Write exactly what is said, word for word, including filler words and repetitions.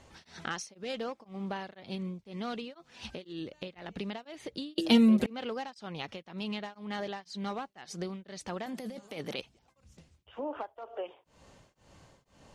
a Severo con un bar en Tenorio. Él era la primera vez. Y en primer lugar a Sonia, que también era una de las novatas de un restaurante de Pedre. Uf, a tope.